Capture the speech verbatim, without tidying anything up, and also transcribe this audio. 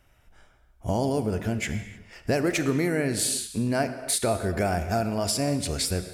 All over the country. That Richard Ramirez Night Stalker guy out in Los Angeles that